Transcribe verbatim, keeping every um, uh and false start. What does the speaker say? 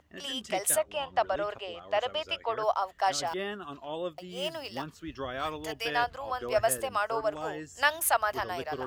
ಇಲ್ಲಿ ಕೆಲಸಕ್ಕೆ ಅಂತ ಬರೋರ್ಗೆ ತರಬೇತಿ ಕೊಡೋ ಅವಕಾಶ ಏನು ಇಲ್ಲ. ಏನಾದ್ರೂ ಒಂದ್ ವ್ಯವಸ್ಥೆ ಮಾಡೋವರೆಗೂ ನಂಗ್ ಸಮಾಧಾನ ಇರಲ್ಲ.